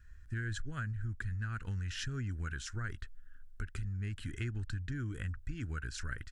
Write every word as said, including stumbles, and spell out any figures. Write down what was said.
There is one who can not only show you what is right, but can make you able to do and be what is right.